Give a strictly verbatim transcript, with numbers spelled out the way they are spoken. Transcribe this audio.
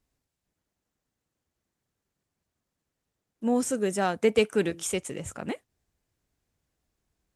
もうすぐじゃあ出てくる季節ですかね。